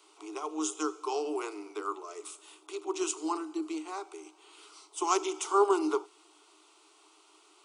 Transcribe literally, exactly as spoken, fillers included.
I mean, that was their goal in their life. People just wanted to be happy. So I determined the